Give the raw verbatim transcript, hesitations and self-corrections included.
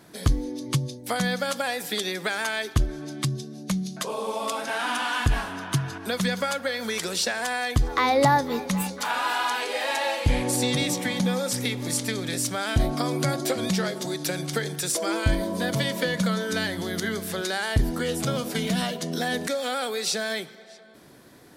Forever vibes feeling right. Oh, nah, nah. No fear for rain, we go shine. I love it. Ah, yeah, yeah. City street, no sleep, we still the smile. Hunger turn drive, we turn print to smile. Never fake online, we real for life. Grace no free hype, light go always shine.